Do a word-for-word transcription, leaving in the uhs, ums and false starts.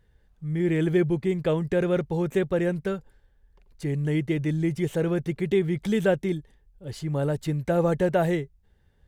मी railway booking काउंटरवर पोहोचेपर्यंत चेन्नई ते दिल्लीची सर्व तिकिटे विकली जातील अशी मला चिंता वाटत आहे.